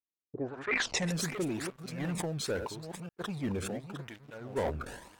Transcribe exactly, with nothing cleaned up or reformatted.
It is a fixed tentative belief in uniform circles that a uniform can do no wrong.